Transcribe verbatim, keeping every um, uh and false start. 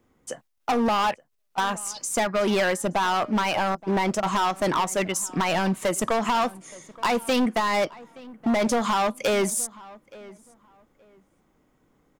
a lot last several years about my own mental health and also just my own physical health. I think that mental health is